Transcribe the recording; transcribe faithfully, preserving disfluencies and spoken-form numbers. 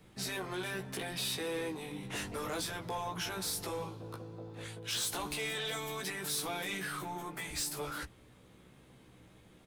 землетрясений. Но разве Бог жесток? Жестокие люди в своих убийствах.